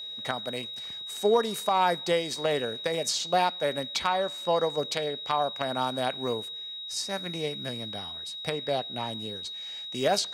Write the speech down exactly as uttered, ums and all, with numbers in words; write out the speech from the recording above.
company. forty-five days later, they had slapped an entire photovoltaic power plant on that roof. seventy-eight million dollars, payback nine years. The S